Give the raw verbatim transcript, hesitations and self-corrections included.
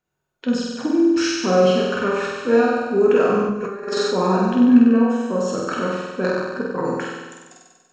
Das Pumpspeicherkraftwerk wurde am bereits vorhandenen Laufwasserkraftwerk gebaut.